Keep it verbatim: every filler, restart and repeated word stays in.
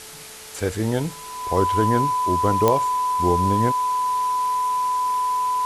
Pfäffingen, Peutringen, Oberndorf, Wurmlingen